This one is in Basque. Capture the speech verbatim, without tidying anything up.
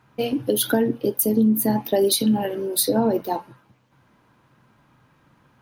Euskal Etxegintza Tradizionalaren Museoa baitago.